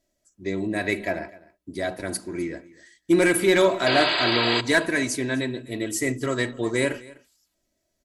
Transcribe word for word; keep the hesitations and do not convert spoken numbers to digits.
de una década ya transcurrida. Y me refiero a, la, a lo ya tradicional en, en el centro de poder